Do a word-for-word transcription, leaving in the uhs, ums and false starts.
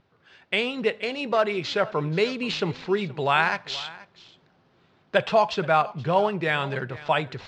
aimed at anybody except for maybe some free blacks that talks about going down there to fight to